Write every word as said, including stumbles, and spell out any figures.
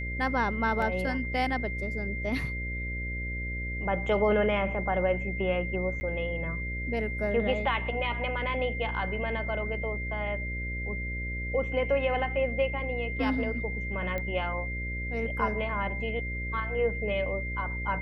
ना बाप माँ बाप वही ना। सुनते हैं ना बच्चे सुनते हैं। बच्चों को उन्होंने ऐसे परवरिश दी है कि वो सुने ही ना। बिल्कुल क्योंकि राइट। स्टार्टिंग में आपने मना नहीं किया, अभी मना करोगे तो उसका उस, उसने तो ये वाला फेस देखा नहीं है कि आपने उसको कुछ मना किया हो। बिल्कुल। आपने हर चीज मांगी, उसने उस, आप, आप